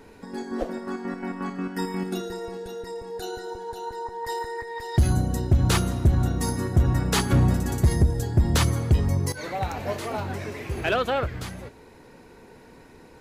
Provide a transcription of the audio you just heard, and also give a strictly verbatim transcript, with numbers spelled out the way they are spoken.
Hello sir.